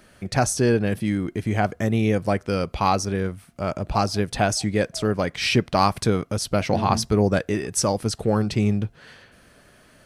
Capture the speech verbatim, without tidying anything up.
tested, and if you if you have any of like the positive uh, a positive test, you get sort of like shipped off to a special mm-hmm. hospital that it itself is quarantined.